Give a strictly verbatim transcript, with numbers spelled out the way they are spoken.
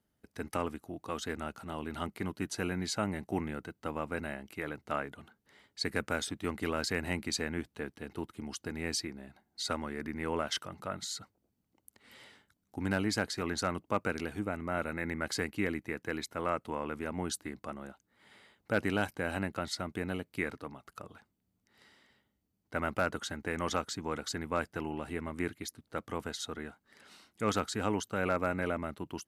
etten talvikuukausien aikana olin hankkinut itselleni sangen kunnioitettavaa venäjän kielen taidon sekä päässyt jonkinlaiseen henkiseen yhteyteen tutkimusteni esineen, Samojedini Olaškan kanssa. Kun minä lisäksi olin saanut paperille hyvän määrän enimmäkseen kielitieteellistä laatua olevia muistiinpanoja, päätin lähteä hänen kanssaan pienelle kiertomatkalle. Tämän päätöksen tein osaksi voidakseni vaihtelulla hieman virkistyttää professoria ja osaksi halusta elävään elämään tutustua